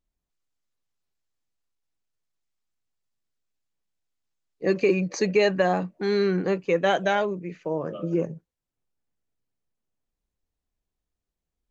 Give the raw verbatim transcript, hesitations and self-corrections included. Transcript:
Okay, together. Mm, okay, that that would be fun. Yeah.